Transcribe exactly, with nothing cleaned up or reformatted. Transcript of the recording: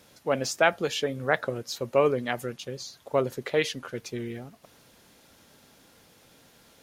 When establishing records for bowling averages, qualification criteria